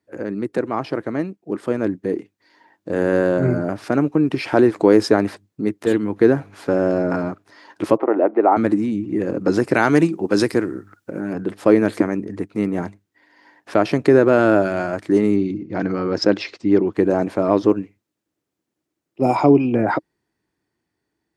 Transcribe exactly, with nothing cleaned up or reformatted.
الميد ترم عشرة كمان والفاينل الباقي. مم. آه، فانا ما كنتش حالل كويس يعني في الميد ترم وكده، فالفتره اللي قبل العملي دي آه، بذاكر عملي وبذاكر آه، للفاينل كمان الاتنين يعني. فعشان كده بقى هتلاقيني يعني ما بسألش كتير وكده يعني، فاعذرني. لا، حاول حاول